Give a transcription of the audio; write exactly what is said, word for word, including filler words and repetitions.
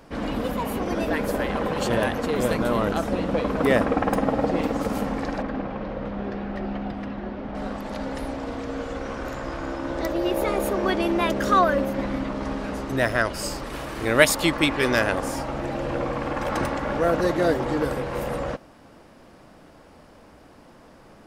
Thanks, mate. I appreciate yeah. that. Cheers. Yeah, thank no you. Worries. Yeah. Cheers. Daddy, is there someone in their car over there? In their house. They're going to rescue people in their house. Where are they going? Do you know?